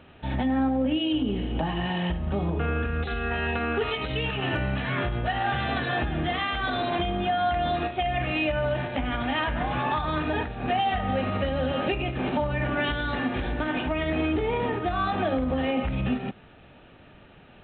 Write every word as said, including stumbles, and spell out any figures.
and I'll leave by boat. Would you cheer? Well, down in your Ontario town, out on the spit with the biggest port around. My friend is on the way.